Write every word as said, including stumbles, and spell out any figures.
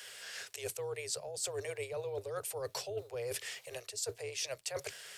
The authorities also renewed a yellow alert for a cold wave in anticipation of temperatures